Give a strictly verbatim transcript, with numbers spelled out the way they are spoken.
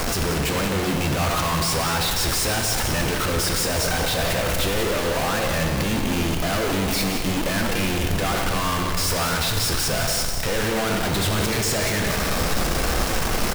So go to join elite me dot com slash success and enter code success at checkout. J O I N D E L E T E M E dot com slash success. Hey everyone, I just want to take a second